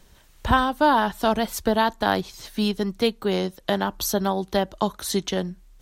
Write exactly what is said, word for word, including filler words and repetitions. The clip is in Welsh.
Pa fath o resbiradaeth fydd yn digwydd yn absenoldeb ocsigen?